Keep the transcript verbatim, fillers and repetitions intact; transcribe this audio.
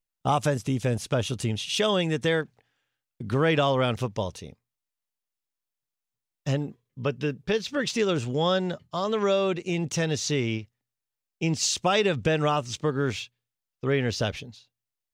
Offense, defense, special teams, showing that they're a great all-around football team. And but the Pittsburgh Steelers won on the road in Tennessee in spite of Ben Roethlisberger's three interceptions.